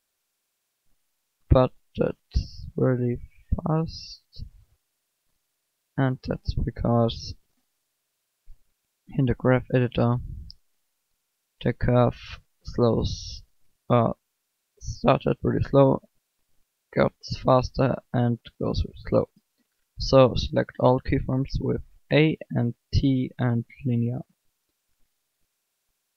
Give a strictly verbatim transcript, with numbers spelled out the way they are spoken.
but that's really fast, and that's because in the graph editor the curve slows uh, started really slow, gets faster and goes really slow. So select all keyframes with A and T and linear.